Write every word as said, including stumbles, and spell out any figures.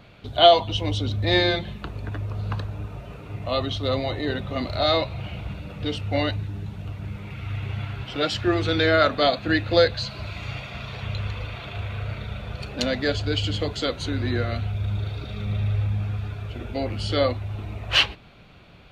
out. This one says in. Obviously I want air to come out at this point. So that screws in there at about three clicks. And I guess this just hooks up to the uh, to the bolt itself.